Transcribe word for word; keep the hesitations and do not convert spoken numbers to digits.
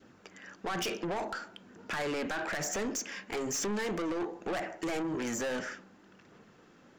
Wajek Walk, Paya Lebar Crescent and Sungai Buloh Wetland Reserve.